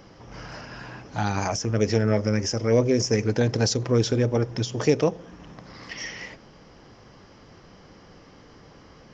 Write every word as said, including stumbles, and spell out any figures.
a hacer una petición en orden de que se revoque y se decretó la internación provisoria por este sujeto.